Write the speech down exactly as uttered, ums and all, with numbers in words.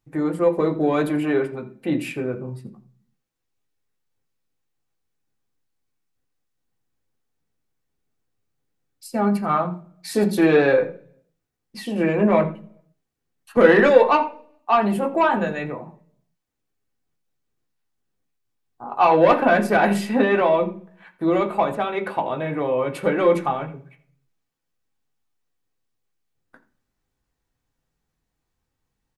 比如说回国就是有什么必吃的东西吗？香肠是指是指那种纯肉哦哦，你说灌的那种啊？啊我可能喜欢吃那种，比如说烤箱里烤的那种纯肉肠，是不是？